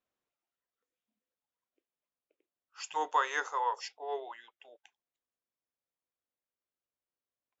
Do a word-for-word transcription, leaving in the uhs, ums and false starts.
что поехала в школу ютуб